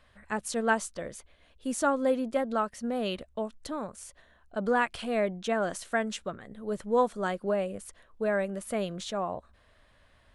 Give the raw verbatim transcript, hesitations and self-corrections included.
At Sir Leicester's he saw Lady Dedlock's maid, Hortense, a black-haired, jealous Frenchwoman with wolf-like ways, wearing the same shawl.